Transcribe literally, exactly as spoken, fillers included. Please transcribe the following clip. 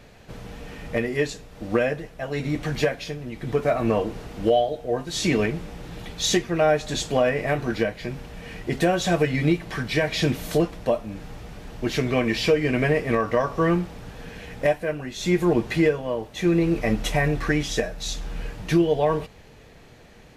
And it is red L E D projection, and you can put that on the wall or the ceiling. Synchronized display and projection. It does have a unique projection flip button, which I'm going to show you in a minute in our darkroom. F M receiver with P L L tuning and ten presets. Dual alarm.